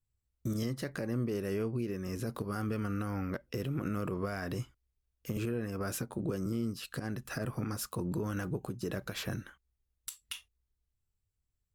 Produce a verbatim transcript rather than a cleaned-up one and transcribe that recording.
Nyenkya kare embeera y'obwire neeza kuba mbi munonga erimu n'orubaare. Enjura neebaasa kugwa nyingi kandi tihariho masiko goona g'okugira akashana.